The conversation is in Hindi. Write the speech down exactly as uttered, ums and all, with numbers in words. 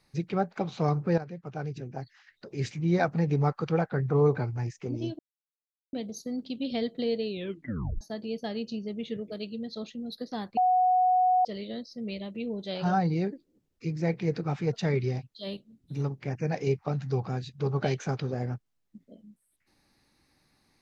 म्यूजिक के बाद कब सॉन्ग पे जाते हैं पता नहीं चलता है. तो इसलिए अपने दिमाग को थोड़ा कंट्रोल करना है इसके लिए. मेडिसिन की भी हेल्प ले रही है, साथ ये सारी चीजें भी शुरू करेगी. मैं सोच रही हूँ उसके साथ ही चली जाऊँ, इससे मेरा भी हो जाएगा. हाँ ये एग्जैक्टली, ये तो काफी अच्छा आइडिया है. जाएगी. मतलब कहते हैं ना, एक पंथ दो काज, दोनों का एक साथ हो जाएगा.